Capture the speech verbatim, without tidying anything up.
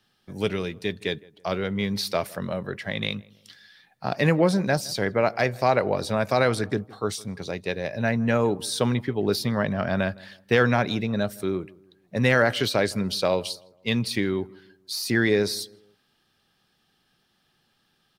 literally did get autoimmune stuff from overtraining. Uh, and it wasn't necessary, but I, I thought it was. And I thought I was a good person because I did it. And I know so many people listening right now, Anna, they're not eating enough food and they are exercising themselves into serious